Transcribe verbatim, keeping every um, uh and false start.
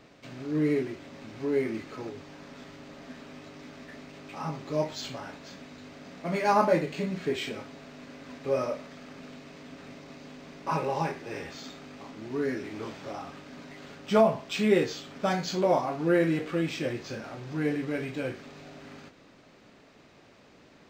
Really, really cool. I'm gobsmacked. I mean, I made a Kingfisher, but I like this. I really love that. John, cheers. Thanks a lot. I really appreciate it. I really, really do.